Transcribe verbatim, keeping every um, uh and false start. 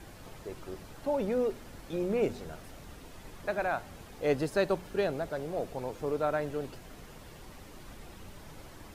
ていくというイメージなんです。だから、えー、実際トッププレーヤーの中にもこのショルダーライン上に